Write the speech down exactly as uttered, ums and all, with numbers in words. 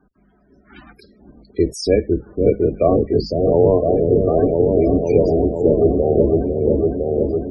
It's sacred that the darkest hour of the night